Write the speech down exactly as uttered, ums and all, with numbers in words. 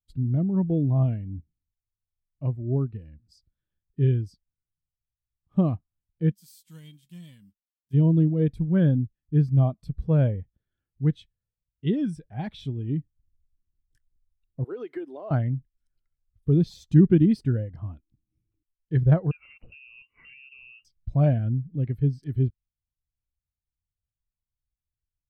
memorable line of War Games is, huh, it's a strange game. The only way to win is not to play, which is actually a really good line for this stupid Easter egg hunt. If that were his plan, like if his if his